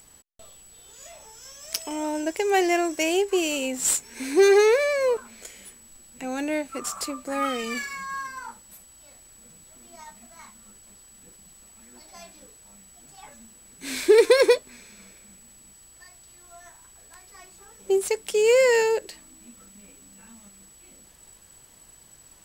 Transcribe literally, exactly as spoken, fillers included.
Oh, look at my little babies. I wonder if it's too blurry. He's so cute.